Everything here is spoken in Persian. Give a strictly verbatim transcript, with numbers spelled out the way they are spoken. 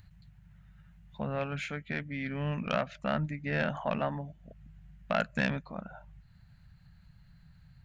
خدا رو شکر بیرون رفتم دیگه حالمو بد نمیکنه.